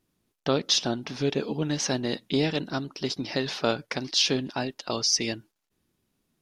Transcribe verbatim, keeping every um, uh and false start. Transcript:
Deutschland würde ohne seine ehrenamtlichen Helfer ganz schön alt aussehen.